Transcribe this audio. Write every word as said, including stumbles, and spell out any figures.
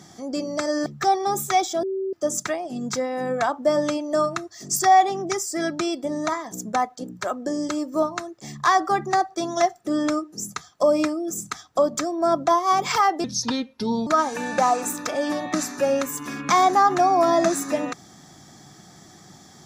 Didn't conversation with a stranger, I barely know. Swearing this will be the last, but it probably won't. I got nothing left to lose or use, or do my bad habits lead to. Why I stay into space, and I know I'll escape.